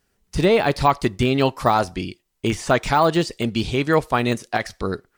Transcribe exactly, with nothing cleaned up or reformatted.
Today, I talked to Daniel Crosby, a psychologist and behavioral finance expert